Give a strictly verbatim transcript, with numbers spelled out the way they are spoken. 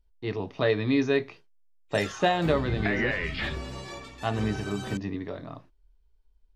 it'll play the music, play sound over the music, Engage. And the music will continue going on.